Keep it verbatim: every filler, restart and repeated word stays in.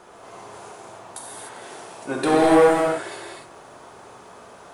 The door